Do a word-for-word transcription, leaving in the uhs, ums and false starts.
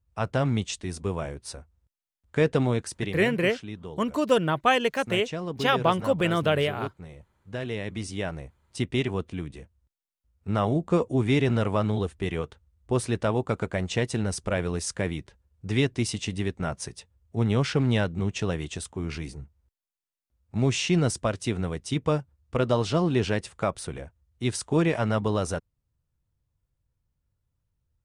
आ там мечты сбываются. К этому эксперименту шли долго. Сначала были разнообразные животные, далее обезьяны, теперь вот люди. Наука уверенно рванула вперед, после того, как окончательно справилась с ковид две тысячи девятнадцать, унесшим не одну человеческую жизнь. Мужчина спортивного типа продолжал лежать в капсуле, и вскоре она была за